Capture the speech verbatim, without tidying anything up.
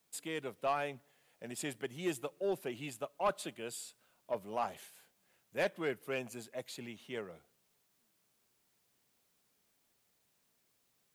scared of dying. And he says, but he is the author, he's the archegos of life. That word, friends, is actually hero.